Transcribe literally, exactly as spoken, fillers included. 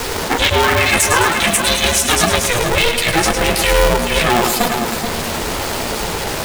It's not, it's, it doesn't make you weak, it doesn't make you, you know,